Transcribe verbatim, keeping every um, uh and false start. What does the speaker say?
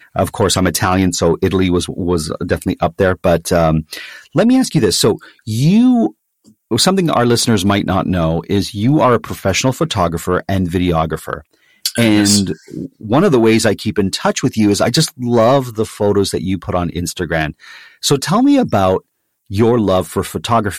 Of course, I'm Italian, so Italy was was definitely up there. But um, let me ask you this. So you, something our listeners might not know is you are a professional photographer and videographer. And yes. One of the ways I keep in touch with you is I just love the photos that you put on Instagram. So tell me about your love for photography